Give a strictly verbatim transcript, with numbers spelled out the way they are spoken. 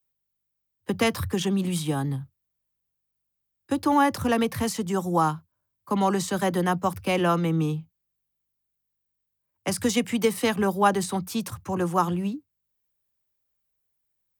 Peut-être que je m'illusionne. Peut-on être la maîtresse du roi, comme on le serait de n'importe quel homme aimé? Est-ce que j'ai pu défaire le roi de son titre pour le voir lui?